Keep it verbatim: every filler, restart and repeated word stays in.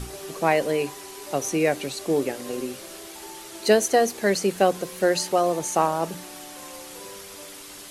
And quietly, "I'll see you after school, young lady." Just as Percy felt the first swell of a sob,